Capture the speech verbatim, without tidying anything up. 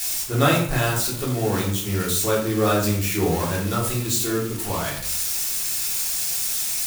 The night passed at the moorings near a slightly rising shore, and nothing disturbed the quiet.